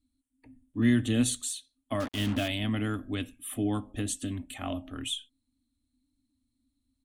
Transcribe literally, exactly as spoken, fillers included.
Rear discs are in diameter with four piston calipers.